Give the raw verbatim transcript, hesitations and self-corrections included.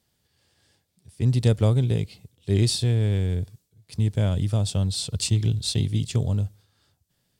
finde de der blogindlæg, læse Kniberg og Ivarssons artikel, se videoerne,